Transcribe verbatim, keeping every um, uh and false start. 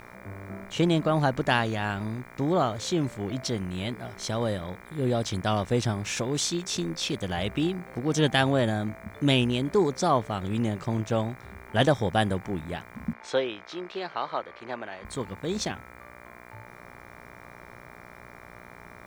全年关怀不打烊，独老幸福一整年啊！小伟哦，又邀请到了非常熟悉亲切的来宾。不过这个单位呢，每年度造访云林的空中来的伙伴都不一样，所以今天好好的听他们来做个分享。